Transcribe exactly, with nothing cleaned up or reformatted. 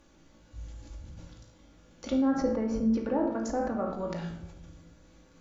тринадцатое сентября двадцатого года